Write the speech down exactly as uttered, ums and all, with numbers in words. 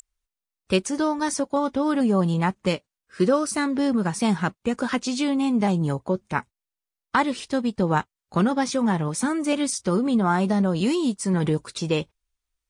鉄道がそこを通るようになって、不動産ブームがせんはっぴゃくはちじゅうねんだいに起こった。ある人々は、この場所がロサンゼルスと海の間の唯一の緑地で、